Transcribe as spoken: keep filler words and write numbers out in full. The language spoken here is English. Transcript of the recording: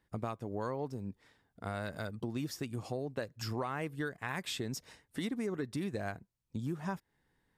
about the world and uh, uh, beliefs that you hold that drive your actions, for you to be able to do that, you have